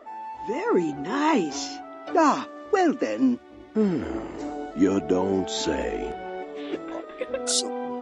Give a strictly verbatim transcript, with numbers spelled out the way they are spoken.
Very nice. Ah, well then. Hmm, you don't say.